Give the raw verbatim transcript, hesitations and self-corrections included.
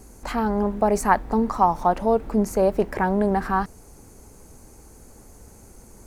ทางบริษัทต้องขอขอโทษคุณเซฟอีกครั้งหนึ่งนะคะ